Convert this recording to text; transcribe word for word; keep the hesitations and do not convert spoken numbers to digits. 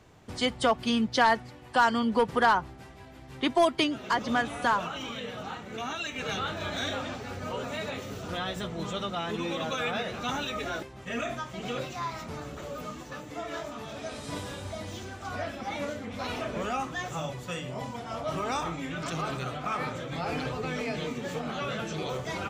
चित चौकी इंचार्ज कानून गोपुरा। रिपोर्टिंग अजमल शाह। ऐसे पूछो तो कहाँ लेके जाता है? कहाँ लेके जाता है? हाँ सही।